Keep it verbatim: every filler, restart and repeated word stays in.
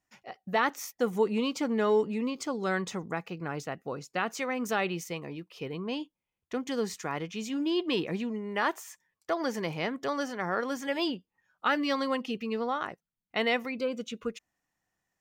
That's the voice. You need to know, you need to learn to recognize that voice. That's your anxiety saying, are you kidding me? Don't do those strategies. You need me. Are you nuts? Don't listen to him. Don't listen to her. Listen to me. I'm the only one keeping you alive. And every day that you put